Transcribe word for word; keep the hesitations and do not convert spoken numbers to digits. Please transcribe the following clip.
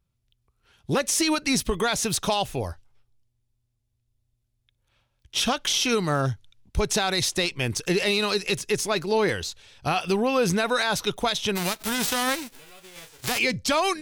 Let's see what these progressives call for. Chuck Schumer puts out a statement, and, and you know, it, it's it's like lawyers. Uh, the rule is never ask a question. What? Sorry, that you don't